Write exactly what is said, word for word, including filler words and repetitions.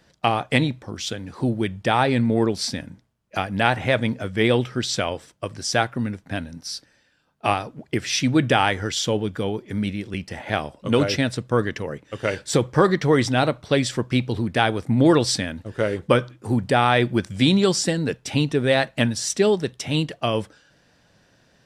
uh, any person who would die in mortal sin, uh, not having availed herself of the sacrament of penance, uh, if she would die, her soul would go immediately to hell. Okay. No chance of purgatory. Okay. So purgatory is not a place for people who die with mortal sin, okay, but who die with venial sin, the taint of that, and still the taint of